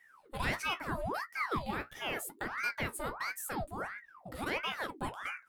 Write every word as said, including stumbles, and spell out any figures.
राजा भाऊने केलेल्या ठास आणि त्याचा बेत संपवून घरी बाहेर पडला.